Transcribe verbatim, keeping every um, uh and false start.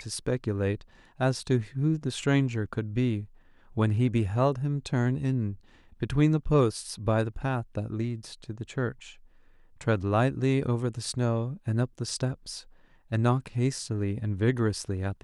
to speculate as to who the stranger could be, when he beheld him turn in between the posts by the path that leads to the church, tread lightly over the snow and up the steps, and knock hastily and vigorously at